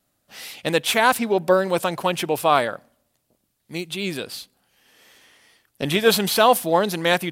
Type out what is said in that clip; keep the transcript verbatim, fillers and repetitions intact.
And the chaff he will burn with unquenchable fire. Meet Jesus. And Jesus himself warns in Matthew